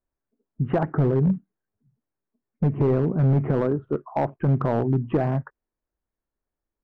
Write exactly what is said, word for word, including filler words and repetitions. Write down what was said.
Jacqueline, Mikhail, and Nicholas were often called Jack.